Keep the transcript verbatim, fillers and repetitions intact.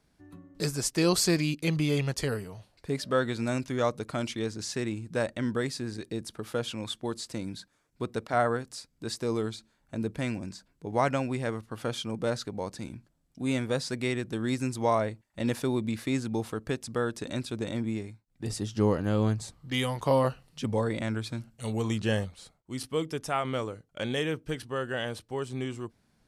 is the Steel City N B A material. Pittsburgh is known throughout the country as a city that embraces its professional sports teams, with the Pirates, the Steelers, and the Penguins. But why don't we have a professional basketball team? We investigated the reasons why and if it would be feasible for Pittsburgh to enter the N B A. This is Jordan Owens, Dion Carr, Jabari Anderson, and Willie James. We spoke to Ty Miller, a native Pittsburgher and sports news reporter.